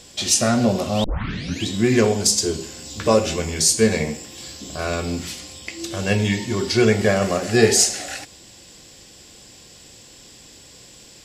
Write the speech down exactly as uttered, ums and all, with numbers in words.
You stand on the harness because you really don't want this to budge when you're spinning, um, and then you, you're drilling down like this.